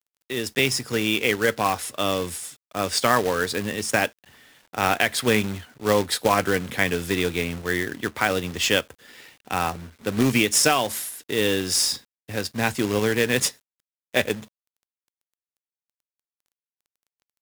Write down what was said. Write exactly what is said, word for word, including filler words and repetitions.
is basically a ripoff of of Star Wars, and it's that uh, X-Wing Rogue Squadron kind of video game where you're you're piloting the ship. Um, the movie itself is has Matthew Lillard in it, and